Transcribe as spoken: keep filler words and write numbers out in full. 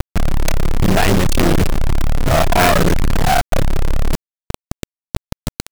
magnitude uh, are uh,